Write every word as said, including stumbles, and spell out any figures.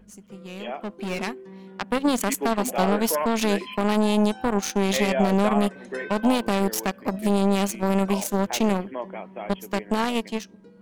City Yale popiera a pevne zastáva stanovisko, že ich konanie neporušuje žiadne normy, odmietajúc tak obvinenia z vojnových zločinov. Podstatná je tiež